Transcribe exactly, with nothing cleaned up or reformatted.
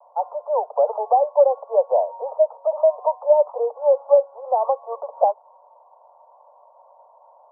आंखें के ऊपर मोबाइल को रख दिया जाए। इस एक्सपेरिमेंट को किया क्रेजी एक्स वाई जी नामक यूट्यूब चैनल